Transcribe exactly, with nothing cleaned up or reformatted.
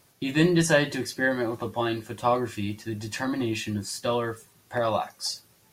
He then decided to experiment with applying photography to the determination of stellar parallax.